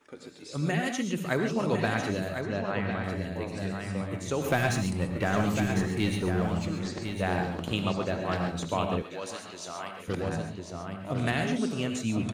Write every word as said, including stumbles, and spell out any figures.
Imagine if I always want to go back to that. I that Iron Man thing. It's so fascinating that Downey Junior is the one that came up with that line on the spot that it wasn't designed for that. Imagine what the M C U would